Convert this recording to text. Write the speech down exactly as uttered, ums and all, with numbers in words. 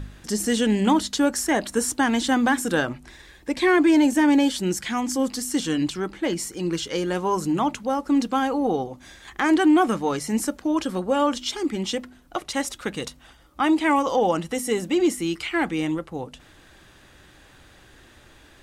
Decision not to accept the Spanish ambassador. The Caribbean Examinations Council's decision to replace English A-levels not welcomed by all. And another voice in support of a World Championship of Test Cricket. I'm Carol Orr and this is B B C Caribbean Report.